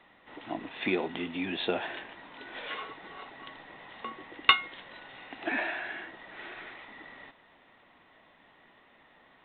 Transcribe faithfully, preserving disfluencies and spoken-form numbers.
on the field, you'd use a